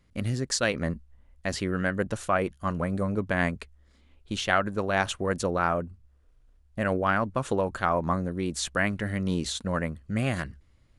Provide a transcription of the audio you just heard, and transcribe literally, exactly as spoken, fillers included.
In his excitement, as he remembered the fight on Waingunga Bank, he shouted the last words aloud, and a wild buffalo cow among the reeds sprang to her knees, snorting, "Man!"